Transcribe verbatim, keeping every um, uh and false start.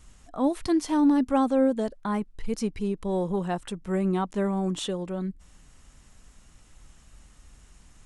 I often tell my brother that I pity people who have to bring up their own children.